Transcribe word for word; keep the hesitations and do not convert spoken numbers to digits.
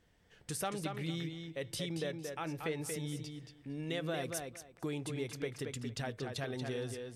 To some, to some degree, degree, a team, a team that's, that's unfancied, never ex- going to be expected to be title challengers.